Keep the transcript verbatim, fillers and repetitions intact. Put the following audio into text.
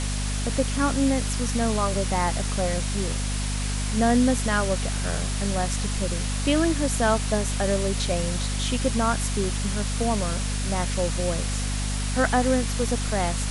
But the countenance was no longer that of Clara's youth. None must now look at her, unless to pity. Feeling herself thus utterly changed, she could not speak in her former natural voice. Her utterance was oppressed